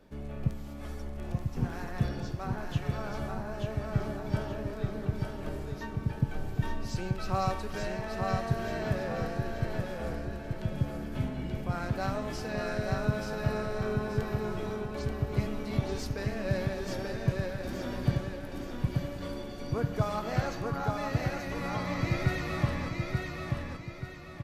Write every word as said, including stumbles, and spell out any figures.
Seems hard to bear, seems hard to bear. We find ourselves in deep despair. But God has, but God has.